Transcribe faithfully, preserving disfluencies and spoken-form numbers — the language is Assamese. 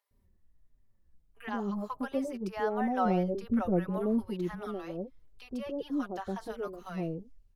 গ্ৰাহকসকলে যেতিয়া আমাৰ লয়েল্টি প্ৰগ্ৰেমৰ সুবিধা নলয় তেতিয়া ই হতাশাজনক হয়।